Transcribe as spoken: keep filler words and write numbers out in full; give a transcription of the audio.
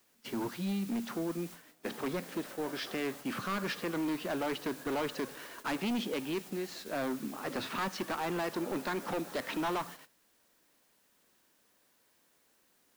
Theorie, Methoden, das Projekt wird vorgestellt, die Fragestellung erleuchtet, beleuchtet, ein wenig Ergebnis, äh, das Fazit der Einleitung und dann kommt der Knaller.